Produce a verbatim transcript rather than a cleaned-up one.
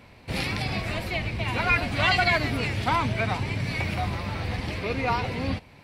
लगा दो लगा दो शाम करा